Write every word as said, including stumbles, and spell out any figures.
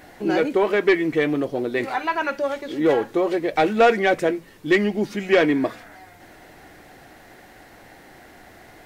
na toxe be gin kay mo ko ngalen Allah kana toxe ke yo toxe ke Allah nyatan lenyugo filiani ma